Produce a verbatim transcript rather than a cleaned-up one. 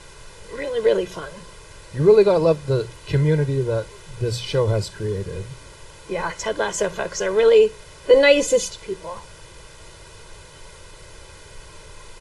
really, really fun. You really gotta love the community that this show has created. Yeah, Ted Lasso folks are really the nicest people.